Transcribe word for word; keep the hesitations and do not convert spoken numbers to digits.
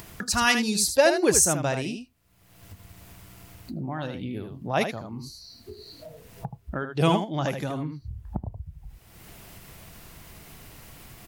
more time you spend with somebody, the more that you like them or don't like them,